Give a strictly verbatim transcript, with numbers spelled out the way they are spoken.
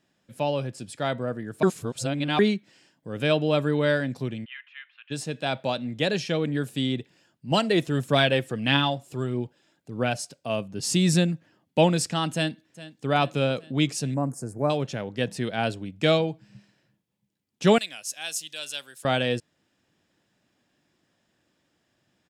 follow, hit subscribe wherever you're following out. We're available everywhere, including YouTube. So just hit that button. Get a show in your feed Monday through Friday from now through the rest of the season. Bonus content throughout the weeks and months as well, which I will get to as we go. Joining us, as he does every Friday, is